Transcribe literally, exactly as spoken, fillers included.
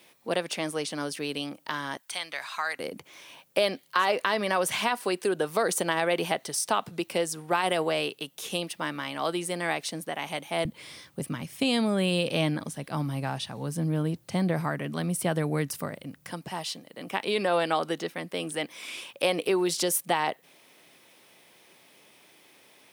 whatever translation I was reading, uh, tender-hearted. And I, I mean, I was halfway through the verse and I already had to stop because right away it came to my mind, all these interactions that I had had with my family. And I was like, oh my gosh, I wasn't really tender-hearted. Let me see other words for it. And compassionate and, you know, and all the different things. And, and it was just that